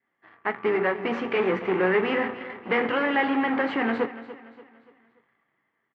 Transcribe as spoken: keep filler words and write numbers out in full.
actividad física y estilo de vida. Dentro de la alimentación nosotros